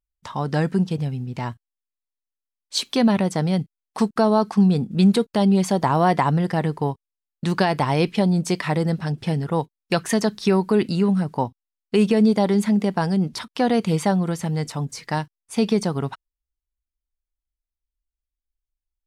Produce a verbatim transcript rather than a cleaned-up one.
더 넓은 개념입니다. 쉽게 말하자면 국가와 국민, 민족 단위에서 나와 남을 가르고 누가 나의 편인지 가르는 방편으로 역사적 기억을 이용하고 의견이 다른 상대방은 척결의 대상으로 삼는 정치가 세계적으로